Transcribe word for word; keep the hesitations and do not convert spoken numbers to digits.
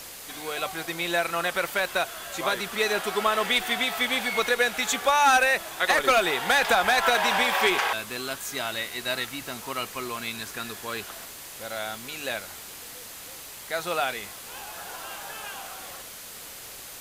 La presa di Miller non è perfetta, ci Vai. va di piede il tucumano Biffi, Biffi, Biffi potrebbe anticipare, eccola, eccola lì. lì, meta, meta di Biffi del laziale e dare vita ancora al pallone, innescando poi per Miller. Casolari,